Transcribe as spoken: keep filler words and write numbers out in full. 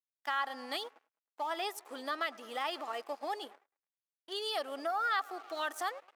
कारण नै कलेज खुल्नमा ढिलाइ भएको हो नि। यिनीहरू न आफू पढ्छन्